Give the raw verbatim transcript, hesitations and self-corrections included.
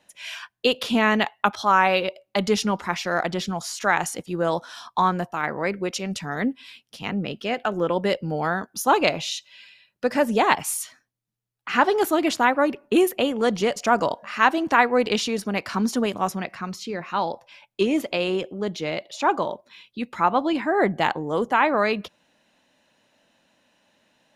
it can apply additional pressure, additional stress, if you will, on the thyroid, which in turn can make it a little bit more sluggish. Because yes, having a sluggish thyroid is a legit struggle. Having thyroid issues when it comes to weight loss, when it comes to your health, is a legit struggle. You've probably heard that low thyroid